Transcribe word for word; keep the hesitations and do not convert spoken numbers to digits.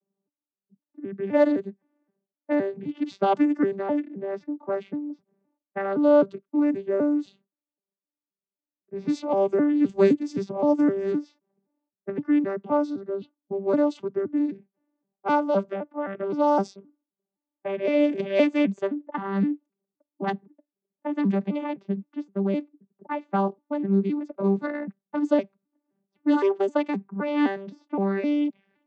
You'd be headed, and you keep stopping every night and asking questions, and I love the way he goes. Is this all there is? Wait, is this all there is? And the Green Knight pauses and goes, well, what else would there be? I love that part. It was awesome. But it is, it's, um, what, as I'm jumping ahead to just the way I felt when the movie was over, I was like, really was like a grand story.